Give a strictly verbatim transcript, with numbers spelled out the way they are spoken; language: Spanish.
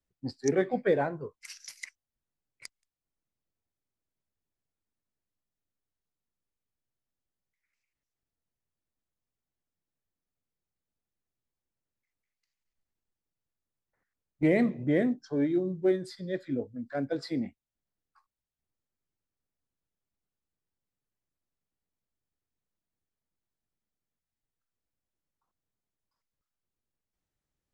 Me estoy recuperando. Bien, bien, soy un buen cinéfilo, me encanta el cine.